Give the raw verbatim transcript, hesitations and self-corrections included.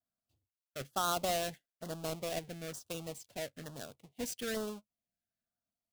her father, and a member of the most famous cult in American history.